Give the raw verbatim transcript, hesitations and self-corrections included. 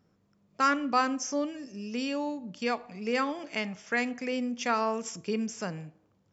Tan Ban Soon Liew Geok Leong and Franklin Charles Gimson